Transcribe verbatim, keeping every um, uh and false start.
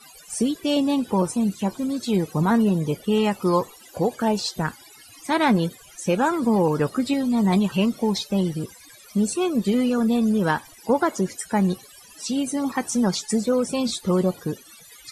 推定年俸せんひゃくにじゅうごまんえんで契約を更改した。さらに、背番号をろくじゅうななに変更している。にせんじゅうよねんにはごがつふつかにシーズン初の出場選手登録。